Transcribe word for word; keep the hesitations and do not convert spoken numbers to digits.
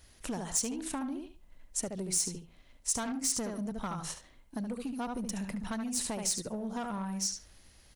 "Flirting, Fanny?" said Lucy, standing still in the path and looking up into her companion's face with all her eyes.